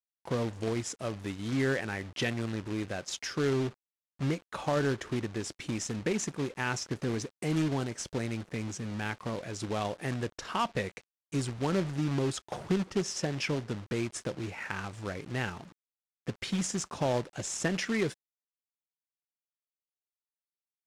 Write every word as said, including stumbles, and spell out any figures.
Girl Voice of the Year, and I genuinely believe that's true. Nick Carter tweeted this piece and basically asked if there was anyone explaining things in macro as well, and the topic is one of the most quintessential debates that we have right now. The piece is called A Century of